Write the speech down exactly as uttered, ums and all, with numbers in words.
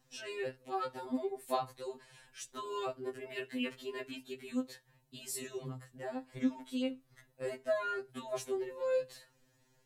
живет по тому факту, что, например, крепкие напитки пьют из рюмок, да? Рюмки — это то, во что наливают